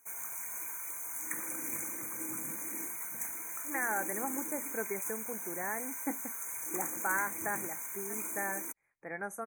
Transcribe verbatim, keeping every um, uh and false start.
Nada, tenemos mucha expropiación cultural, las pastas, las pizzas, pero no son